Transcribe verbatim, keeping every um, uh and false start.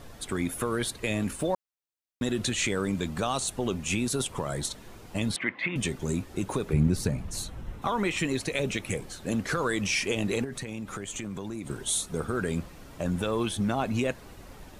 first and foremost committed to sharing the gospel of Jesus Christ and strategically equipping the saints. Our mission is to educate, encourage, and entertain Christian believers, the hurting, and those not yet